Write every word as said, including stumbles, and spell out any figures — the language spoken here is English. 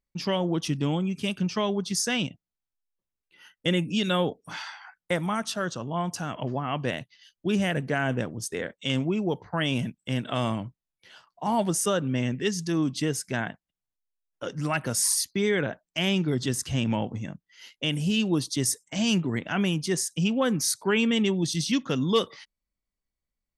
control what you're doing. You can't control what you're saying. And, it, you know, at my church a long time, a while back, we had a guy that was there and we were praying. And um, all of a sudden, man, this dude just got uh, like a spirit of anger just came over him. And he was just angry. I mean, just he wasn't screaming. It was just you could look.